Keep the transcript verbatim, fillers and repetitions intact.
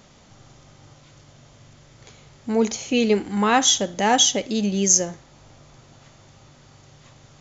мультфильм маша даша и лиза